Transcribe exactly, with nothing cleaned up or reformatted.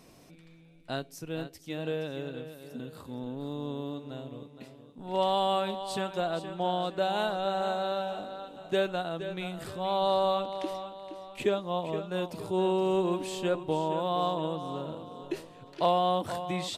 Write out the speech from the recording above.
عطرت گرفت خونه رو. وای چقدر مادر دلم میخواد که حالت خوب شه بازم. آخ دیش